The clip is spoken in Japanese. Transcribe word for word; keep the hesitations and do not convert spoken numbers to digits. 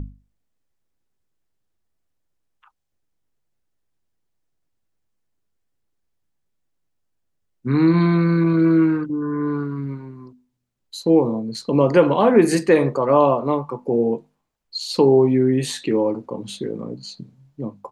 うーん。そうなんですか。まあでもある時点からなんかこう、そういう意識はあるかもしれないですね。なんか。